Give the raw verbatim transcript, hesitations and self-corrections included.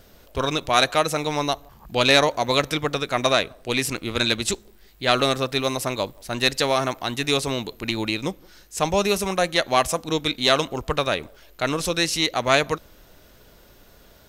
തുടർന്ന് പാലക്കാട് സംഘം വന്ന ബൊലേറോ അപകടത്തിൽപ്പെട്ടത് കണ്ടതായി പോലീസിന് വിവരം ലഭിച്ചു. ഇയാളുടെ നേതൃത്വത്തിൽ വന്ന സംഘം സഞ്ചരിച്ച വാഹനം അഞ്ച് ദിവസം മുമ്പ് പിടികൂടിയിരുന്നു. സംഭവ ദിവസമുണ്ടാക്കിയ വാട്സാപ്പ് ഗ്രൂപ്പിൽ ഇയാളും ഉൾപ്പെട്ടതായും കണ്ണൂർ സ്വദേശിയെ അപായപ്പെടു